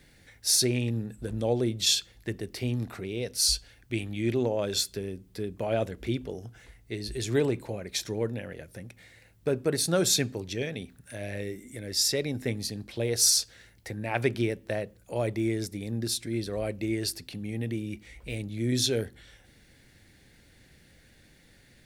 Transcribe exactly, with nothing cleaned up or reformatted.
seeing the knowledge that the team creates being utilised to, to, by other people is, is really quite extraordinary, I think. But but it's no simple journey. Uh, you know, setting things in place to navigate that ideas to industries or ideas to community and user